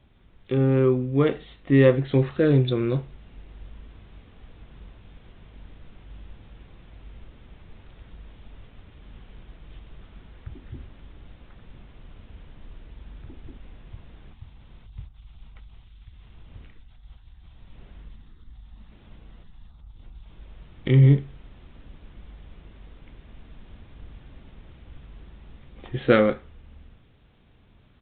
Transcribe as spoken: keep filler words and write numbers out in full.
Euh, ouais, c'était avec son frère, il me semble, non? Mhm. C'est ça, ouais.